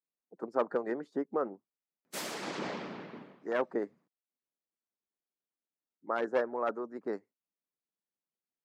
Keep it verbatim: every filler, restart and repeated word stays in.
Tu não sabe o que é um game stick, mano? E é o quê? Mas é emulador de quê?